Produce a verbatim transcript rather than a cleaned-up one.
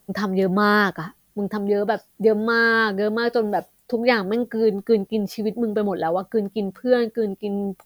มึงทำเยอะมากอะมึงทำเยอะแบบเยอะมากเยอะมากจนแบบทุกอย่างแม่งกลืนกลืนกินชีวิตมึงไปหมดแล้วว่ากลืนกินเพื่อนกลืนกิน